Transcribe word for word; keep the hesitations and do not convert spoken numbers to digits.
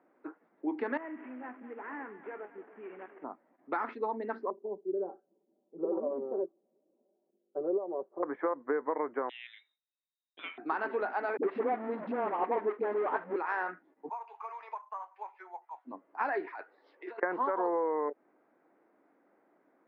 وكمان في ناس من العام جابت السي نفسها، بعرفش اذا هم من نفس الاشخاص ولا لا. لا انا لا مع اصحابي شباب برا الجامعه. معناته لا انا الشباب من الجامعه برضه كانوا يعذبوا العام وبرضه قالوا لي بطلت توفي ووقفنا. على اي حال اذا كان صاروا